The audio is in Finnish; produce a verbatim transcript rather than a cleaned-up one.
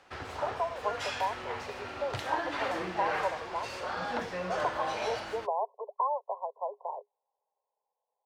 Your lab without the high price tag.